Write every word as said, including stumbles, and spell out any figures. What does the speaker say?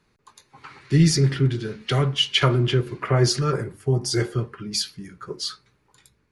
These included a Dodge Challenger for Chrysler and Ford Zephyr police vehicles.